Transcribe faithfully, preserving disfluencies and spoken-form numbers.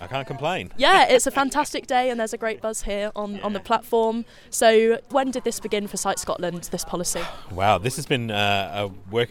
I can't complain. Yeah, it's a fantastic day and there's a great buzz here on, yeah. on the platform. So when did this begin for Sight Scotland, this policy? Wow, this has been uh, a work